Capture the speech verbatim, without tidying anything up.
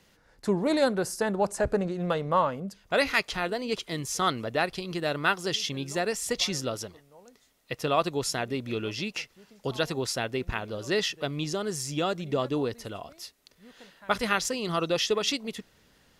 To really understand what's happening in my mind. برای هک کردن یک انسان و درک اینکه در مغزش چی میگذره سه چیز لازمه. اطلاعات گسترده بیولوژیک، قدرت گسترده پردازش و میزان زیادی داده و اطلاعات. وقتی هر سه اینها رو داشته باشید میتونید